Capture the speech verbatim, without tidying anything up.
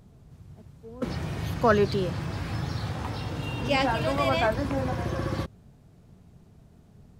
Quality है। क्या kilo दे रहे हैं?